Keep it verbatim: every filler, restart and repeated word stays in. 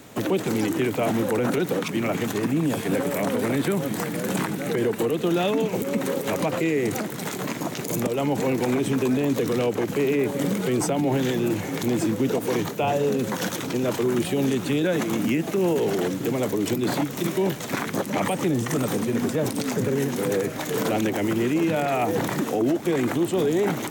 Por supuesto, el ministerio estaba muy por dentro de esto, vino la gente de línea, que es la que trabaja con ellos, pero por otro lado, capaz que cuando hablamos con el Congreso Intendente, con la O P P, pensamos en el, en el circuito forestal, en la producción lechera, y, y esto, el tema de la producción de cítricos, capaz que necesita una atención especial. Eh, plan de caminería o búsqueda incluso de